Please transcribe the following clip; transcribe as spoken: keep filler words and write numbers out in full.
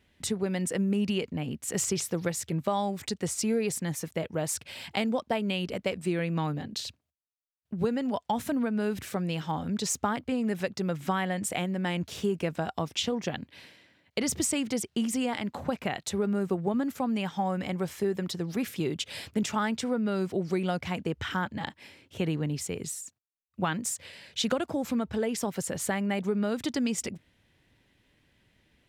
to women's immediate needs, assess the risk involved, the seriousness of that risk, and what they need at that very moment. Women were often removed from their home despite being the victim of violence and the main caregiver of children. It is perceived as easier and quicker to remove a woman from their home and refer them to the refuge than trying to remove or relocate their partner, Heriwini says. Once, she got a call from a police officer saying they'd removed a domestic